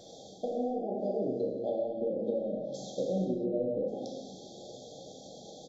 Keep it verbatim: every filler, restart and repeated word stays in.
What kind of the the the the the